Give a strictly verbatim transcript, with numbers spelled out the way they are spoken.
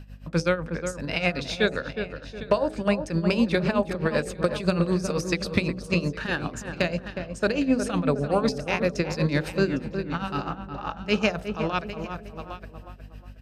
preservatives and added sugar, both linked to major health risks, but you're going to lose those sixteen pounds, okay? So they use some of the worst additives in your food. Uh, they have a lot of, a lot of, a lot of